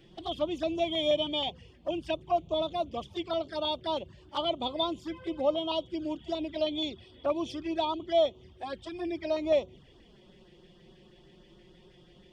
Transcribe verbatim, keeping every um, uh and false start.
तो सभी संदेह के घेरे में उन सबको तोड़कर ध्वस्तीकरण कराकर अगर भगवान शिव की भोलेनाथ की मूर्तियां निकलेंगी, प्रभु श्री राम के चिन्ह निकलेंगे,